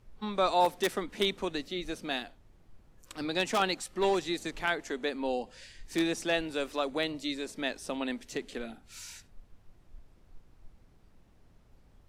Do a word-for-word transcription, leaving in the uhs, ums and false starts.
Number of different people that Jesus met. And we're going to try and explore Jesus' character a bit more through this lens of like when Jesus met someone in particular.